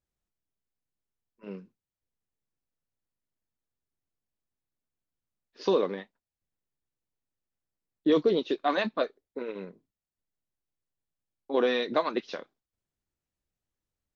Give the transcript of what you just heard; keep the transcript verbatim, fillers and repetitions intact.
うん。そうだね。欲にちゅ、あの、やっぱ、うん。俺、我慢できちゃう。